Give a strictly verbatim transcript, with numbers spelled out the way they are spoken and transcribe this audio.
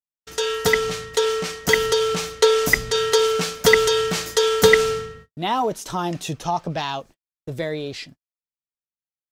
Now it's time to talk about the variation.